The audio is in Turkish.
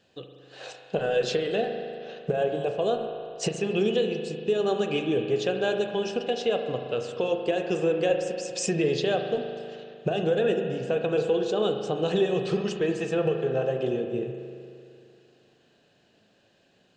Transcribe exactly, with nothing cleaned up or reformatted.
Ee, şeyle Bergin'le falan sesimi duyunca ciddi anlamda geliyor. Geçenlerde konuşurken şey yaptım hatta. Skop gel kızım gel pisi pisi pisi diye şey yaptım. Ben göremedim bilgisayar kamerası olduğu için ama sandalyeye oturmuş benim sesime bakıyor nereden geliyor diye.